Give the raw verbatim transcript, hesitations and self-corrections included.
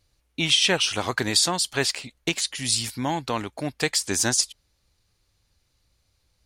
Il cherche la reconnaissance presque exclusivement dans le contexte des institutions.